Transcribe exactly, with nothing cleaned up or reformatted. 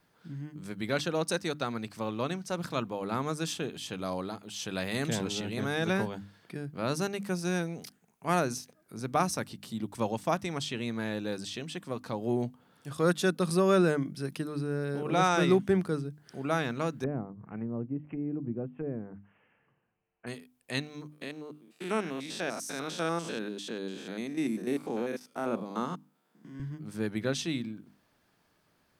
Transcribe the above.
ובגלל שלא הוצאתי אותם, אני כבר לא נמצא בכלל בעולם הזה שלהם, של השירים האלה, ואז אני כזה, וואלה, זה באסה, כי כאילו כבר הופעתי עם השירים האלה, זה שירים שכבר קרו. יכול להיות שתחזור אליהם, זה כאילו, זה הולך בלופים כזה. אולי, אני לא יודע. אני מרגיש כאילו בגלל ש... אין, אין, לא, אני מרגיש שהסצנה שלנו, שאני די קוראת על הבמה, ובגלל שהיא